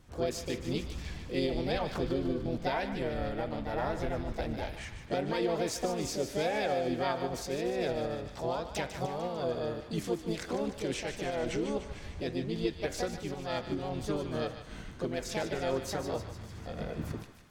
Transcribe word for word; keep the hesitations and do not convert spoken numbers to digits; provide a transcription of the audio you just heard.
prouesse technique, et on est entre deux montagnes, euh, la Mandalase et la montagne d'Ache. Ben, le maillot restant, il se fait, euh, il va avancer euh, trois, quatre ans. Euh, il faut tenir compte que chaque jour, il y a des milliers de personnes qui vont dans la plus grande zone euh, commerciale de la Haute-Savoie. Euh, il faut